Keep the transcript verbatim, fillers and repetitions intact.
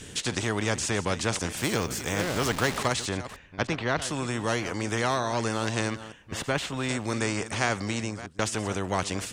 Interested to hear what he had to say about Justin Fields. And that was a great question. I think you're absolutely right. I mean, they are all in on him, especially when they have meetings with Justin where they're watching